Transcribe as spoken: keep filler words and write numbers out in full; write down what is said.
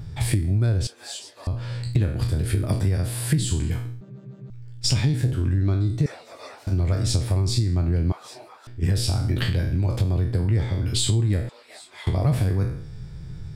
في ممارسة السلطة إلى مختلف الأطياف في سوريا. صحيفة لومانيتي أن الرئيس الفرنسي إيمانويل ماكرون يسعى من خلال المؤتمر الدولي حول سوريا نحو رفع